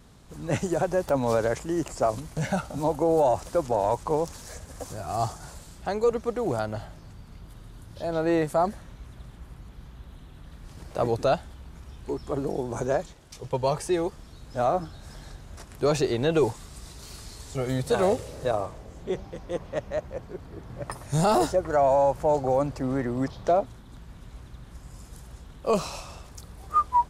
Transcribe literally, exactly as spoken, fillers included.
Ja, dette må være slitsomt. Ja. Må gå att og bak. Og... Ja. Hvor går du på do henne? En av de fem? Der borte? Bort på låva der. Og på baksiden? Ja. Du har ikke innedo? Så du er utedo? Ja. Det er ikke bra å få gå en tur ut da. Oh.